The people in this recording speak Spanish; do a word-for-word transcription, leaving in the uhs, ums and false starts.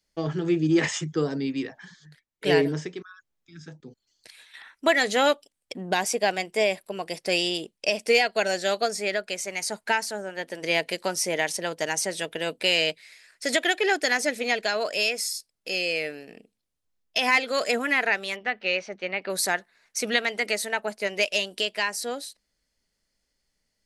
no, no viviría así toda mi vida. Eh, Claro. no sé qué más piensas tú. Bueno, yo básicamente es como que estoy, estoy de acuerdo. Yo considero que es en esos casos donde tendría que considerarse la eutanasia. Yo creo que, o sea, yo creo que la eutanasia al fin y al cabo es, eh, es algo, es una herramienta que se tiene que usar. Simplemente que es una cuestión de en qué casos